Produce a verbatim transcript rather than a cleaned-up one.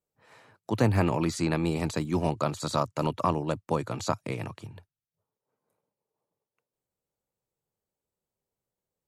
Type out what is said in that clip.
kuten hän oli siinä miehensä Juhon kanssa saattanut alulle poikansa Eenokin.